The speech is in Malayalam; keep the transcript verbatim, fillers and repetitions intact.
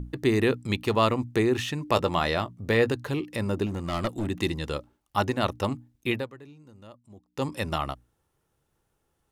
പേര് മിക്കവാറും പേർഷ്യൻ പദമായ ബേദഖൽ എന്നതിൽ നിന്നാണ് ഉരുത്തിരിഞ്ഞത്, അതിനർത്ഥം ഇടപെടലിൽ നിന്ന് മുക്തം എന്നാണ്.